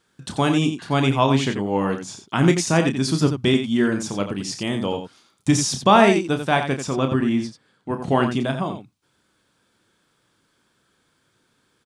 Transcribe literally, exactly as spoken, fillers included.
twenty twenty Hollywood Awards. I'm excited. This was a big year in celebrity scandal, despite the fact that celebrities were quarantined at home.